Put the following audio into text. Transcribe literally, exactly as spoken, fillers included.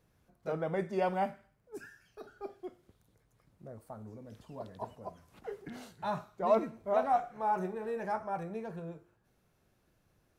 แต่แต่ไม่เจียมไงแม่งฟังดูแล้วมันชั่วไงทุกคนอ่ะจนแล้วก็มาถึงอย่างนี้นะครับมาถึงนี่ก็คือ